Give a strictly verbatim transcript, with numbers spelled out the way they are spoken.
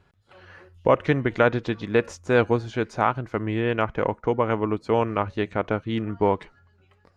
Botkin begleitete die letzte russische Zarenfamilie nach der Oktoberrevolution nach Jekaterinburg.